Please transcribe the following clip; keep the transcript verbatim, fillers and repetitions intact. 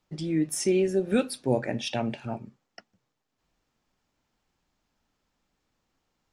Diözese Würzburg entstammt haben.